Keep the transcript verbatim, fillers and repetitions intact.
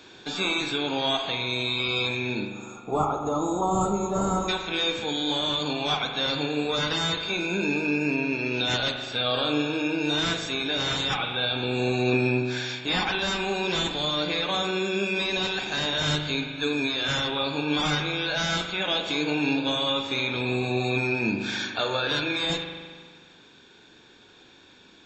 العزيز الرحيم وعد الله لا يخلف الله وعده ولكن أكثر الناس لا يعلمون يعلمون ظاهرا من الحياة الدنيا وهم عن الآخرة هم غافلون أولم يتقوا